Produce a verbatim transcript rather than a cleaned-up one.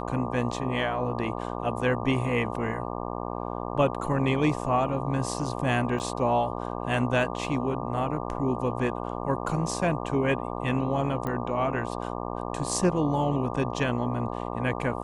conventionality of their behavior. But Cornélie thought of Missus van der Staal, and that she would not approve of it or consent to it in one of her daughters to sit alone with a gentleman in a café.